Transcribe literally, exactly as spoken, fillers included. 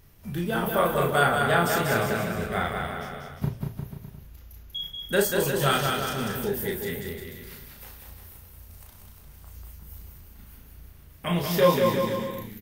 Do y'all fuck with the Bible? Y'all see how something in the Bible. Let's go to John twenty-four fifteen. I'm going to show you